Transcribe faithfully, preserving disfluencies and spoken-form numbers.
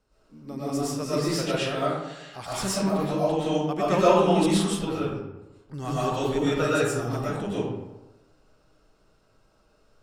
na, na, na zaziskačka a chce sa ma to auto, aby to auto malo nízku spotrebu. No a to odpovie predajca na takúto